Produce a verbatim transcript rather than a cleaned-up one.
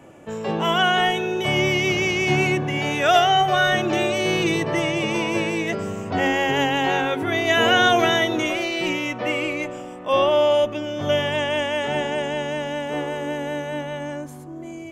I need thee, oh, I need thee. Every hour I need thee. Oh, bless